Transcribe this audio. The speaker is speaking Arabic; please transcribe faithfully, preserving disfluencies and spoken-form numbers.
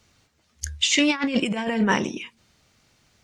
شو يعني الإدارة المالية؟